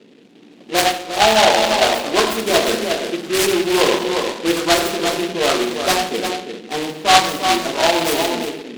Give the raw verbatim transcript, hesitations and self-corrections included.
Let's all work together to create a world with rights and equality, justice, and sovereignty of all nations.